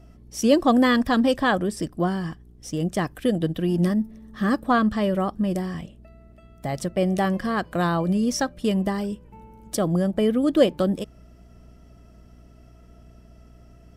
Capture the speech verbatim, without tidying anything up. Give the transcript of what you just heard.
เสียงของนางทำให้ข้ารู้สึกว่าเสียงจากเครื่องดนตรีนั้นหาความไพเราะไม่ได้แต่จะเป็นดังข้ากล่าวนี้สักเพียงใดเจ้าเมืองไปรู้ด้วยตนเอง